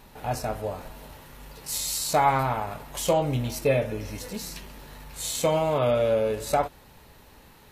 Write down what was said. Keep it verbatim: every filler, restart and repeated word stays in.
à savoir sa, son ministère de justice, son, euh, sa